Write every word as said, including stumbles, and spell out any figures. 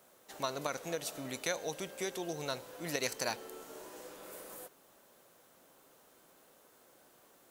Mаны Barıtın Respublika otuz dört uluğundan üller ektira.